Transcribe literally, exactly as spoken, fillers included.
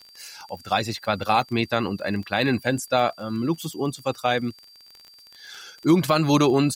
auf dreißig Quadratmetern und einem kleinen Fenster ähm, Luxusuhren zu vertreiben. Irgendwann wurde uns